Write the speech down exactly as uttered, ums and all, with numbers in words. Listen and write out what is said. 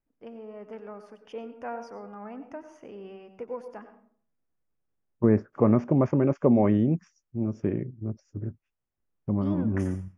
eh, de los ochentas o noventas, eh, ¿te gusta? Pues conozco más o menos como Inks, no sé, no sé, como Inks. mm,